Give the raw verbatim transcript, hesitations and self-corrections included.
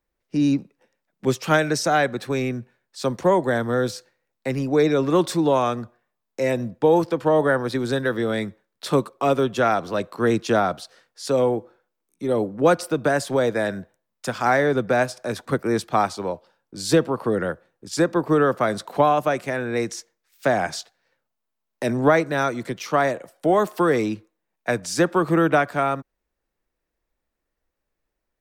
he was trying to decide between some programmers, and he waited a little too long, and both the programmers he was interviewing took other jobs, like great jobs. So, you know, what's the best way then to hire the best as quickly as possible? ZipRecruiter. ZipRecruiter finds qualified candidates fast. And right now, you could try it for free at zip recruiter dot com.